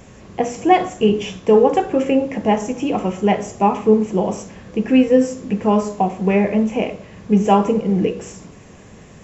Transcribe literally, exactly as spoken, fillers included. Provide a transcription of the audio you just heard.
As flats age, the waterproofing capacity of a flat's bathroom floors decreases because of wear and tear, resulting in leaks.